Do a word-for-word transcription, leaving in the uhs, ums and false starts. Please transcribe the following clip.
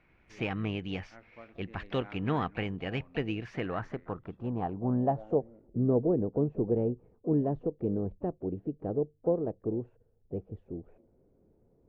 a medias. El pastor que no aprende a despedirse lo hace porque tiene algún lazo no bueno con su grey, un lazo que no está purificado por la cruz de Jesús.